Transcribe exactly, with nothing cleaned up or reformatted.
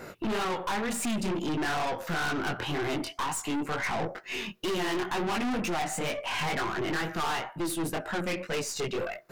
You know, I received an email from a parent asking for help, and I want to address it head on, and I thought this was the perfect place to do it.